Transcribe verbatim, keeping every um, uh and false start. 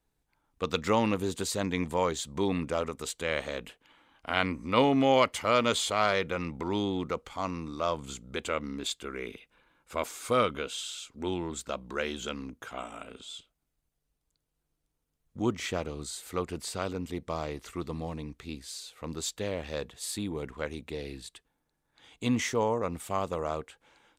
But the drone of his descending voice boomed out of the stairhead, "And no more turn aside and brood upon love's bitter mystery, for Fergus rules the brazen cars." Wood shadows floated silently by through the morning peace, from the stairhead seaward where he gazed. Inshore and farther out,